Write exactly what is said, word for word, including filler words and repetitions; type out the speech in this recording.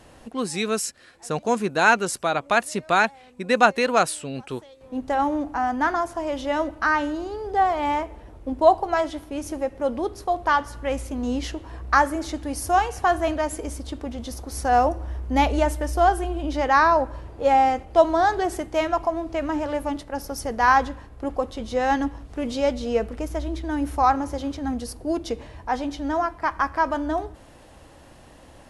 inclusivas são convidadas para participar e debater o assunto. Então, na nossa região ainda é um pouco mais difícil ver produtos voltados para esse nicho, as instituições fazendo esse, esse tipo de discussão, né, e as pessoas em, em geral é, tomando esse tema como um tema relevante para a sociedade, para o cotidiano, para o dia a dia. Porque se a gente não informa, se a gente não discute, a gente não aca- acaba não